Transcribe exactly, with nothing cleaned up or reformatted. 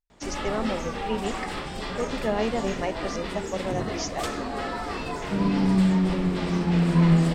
Sistema monoclínic, tot i que gairebé mai presenta forma de cristall.